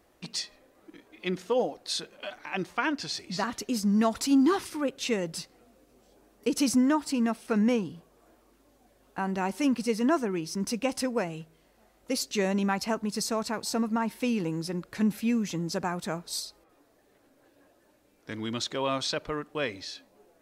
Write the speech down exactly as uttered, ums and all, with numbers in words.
It, in thoughts and fantasies. That is not enough, Richard. It is not enough for me. And I think it is another reason to get away. This journey might help me to sort out some of my feelings and confusions about us. Then we must go our separate ways.